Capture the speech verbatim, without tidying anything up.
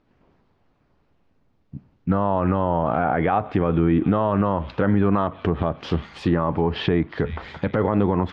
No, no, a ai gatti vado io. No, no, tramite un'app faccio, si chiama Power Shake. E poi quando conosco